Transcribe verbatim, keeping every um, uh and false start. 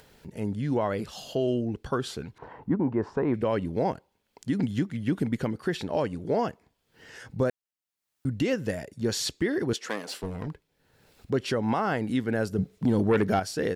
and you are a whole person, you can get saved all you want. You can, you can, you can become a Christian all you want. But you did that. Your spirit was transformed, but your mind, even as the, you know, word of God says,